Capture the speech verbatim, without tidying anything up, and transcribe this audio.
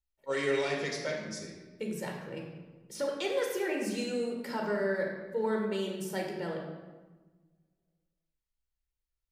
Or your life expectancy. Exactly. So in the series, you cover four main psychedelic